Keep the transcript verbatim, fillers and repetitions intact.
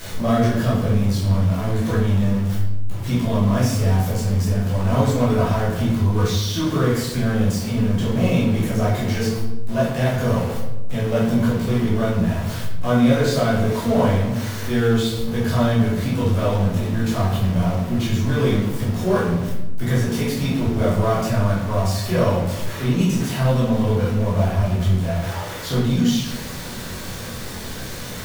larger companies, when I was bringing in people on my staff as an example, and I always wanted to hire people who were super experienced in a domain because I could just let that go and let them completely run that. On the other side of the coin, there's the kind of people development that you're talking about, which is really important because it takes people who have raw talent, raw skill, but you need to tell them a little bit more about how to do that. So do you